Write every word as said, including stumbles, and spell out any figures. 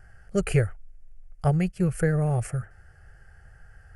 Look here, I'll make you a fair offer.